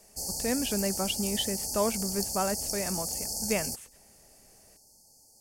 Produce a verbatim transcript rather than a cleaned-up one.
o tym, że najważniejsze jest to, żeby wyzwalać swoje emocje. Więc